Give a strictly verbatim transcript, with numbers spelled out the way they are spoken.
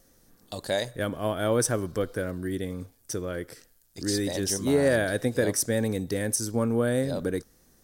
Okay. Yeah, I'm, I always have a book that I'm reading to like really Expand just, yeah, I think that yep. expanding in dance is one way, yep. but it,